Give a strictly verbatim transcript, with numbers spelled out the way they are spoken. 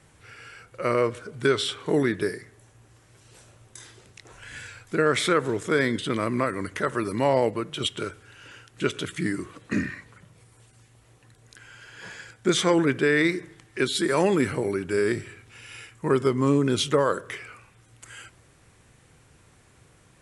of this holy day. There are several things, and I'm not going to cover them all, but just a, just a few. This holy day is the only holy day where the moon is dark.